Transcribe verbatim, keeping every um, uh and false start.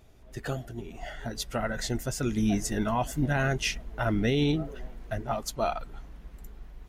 The company has production facilities in Offenbach am Main and Augsburg.